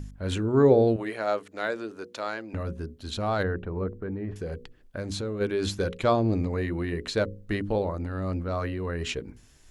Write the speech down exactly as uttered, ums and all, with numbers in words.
As a rule, we have neither the time nor the desire to look beneath it, and so it is that commonly we accept people on their own valuation.